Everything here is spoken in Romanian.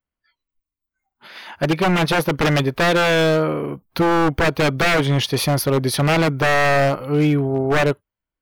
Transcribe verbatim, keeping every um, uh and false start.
Adică în această premeditare tu poate adaugi niște sensuri adiționale, dar îi oare